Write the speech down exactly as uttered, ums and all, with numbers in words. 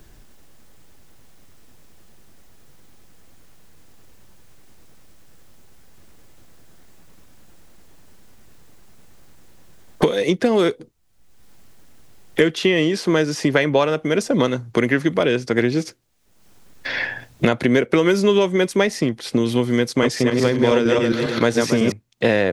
Pô, Então, eu, eu tinha isso, mas assim, vai embora na primeira semana, por incrível que pareça, tu acredita? Na primeira, pelo menos nos movimentos mais simples. Nos movimentos mais simples vai embora dele. Mas assim, é,